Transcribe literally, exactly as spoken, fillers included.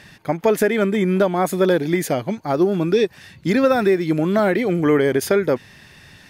Compulsory வந்து இந்த மாதத்தில் ரிலீஸ் ஆகும். அதுவும் வந்து இருபதாம் தேதிக்கு முன்னாடி உங்களுடைய ரிசல்ட்டை